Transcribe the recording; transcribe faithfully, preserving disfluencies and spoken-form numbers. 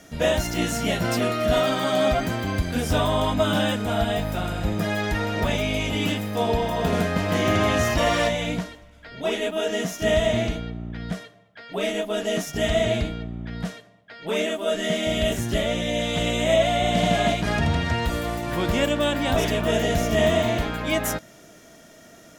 Best is yet to come, 'cause all my life I waited for this day, waited for this day, waited for this day, waited for this day. Forget about yesterday, waited for this day. It's